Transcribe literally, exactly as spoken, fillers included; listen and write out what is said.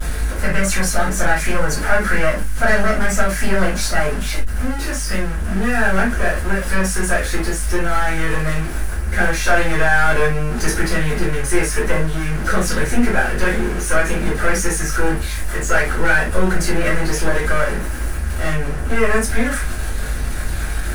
the best response that I feel is appropriate, but I let myself feel each stage. Interesting. Yeah, I like that. Versus actually just denying it and then kind of shutting it out and just pretending it didn't exist, but then you constantly think about it, don't you? So I think your process is good. It's like, right, all continue and then just let it go. And yeah, that's beautiful.